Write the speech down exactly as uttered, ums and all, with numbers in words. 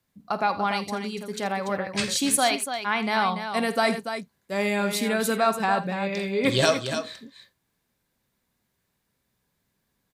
about wanting to leave the Jedi Order. And she's like, I know. And it's like, damn, she knows about Padme. Yep, yep.